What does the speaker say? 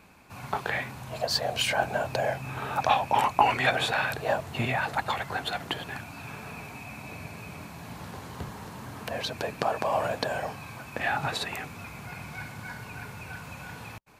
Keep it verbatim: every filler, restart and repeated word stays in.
Okay. You can see him strutting out there. Oh, on, on the other side? Yeah. Yeah, yeah, I caught a glimpse of it just now. There's a big butterball right there. Yeah, I see him.